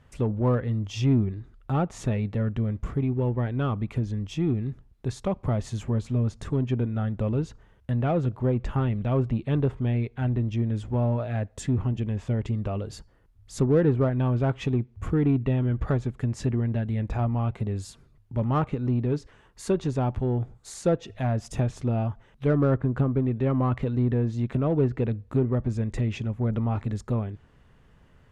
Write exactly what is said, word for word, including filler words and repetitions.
were in June, I'd say they're doing pretty well right now, because in June the stock prices were as low as two hundred nine dollars, and that was a great time. That was the end of May and in June as well at two hundred thirteen dollars. So where it is right now is actually pretty damn impressive, considering that the entire market is, but market leaders such as Apple, such as Tesla, they're American company, they're market leaders. You can always get a good representation of where the market is going.